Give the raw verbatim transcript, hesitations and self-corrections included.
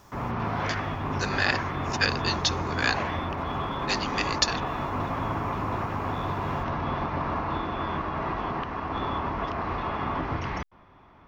The man fell into an animated